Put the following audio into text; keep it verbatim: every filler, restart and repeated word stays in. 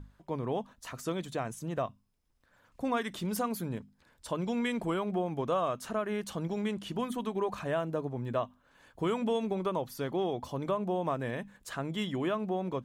건으로 작성해주지 않습니다. 콩아이디 김상수님, 전국민 고용보험보다 차라리 전국민 기본소득으로 가야 한다고 봅니다. 고용보험공단 없애고 건강보험 안에 장기 요양보험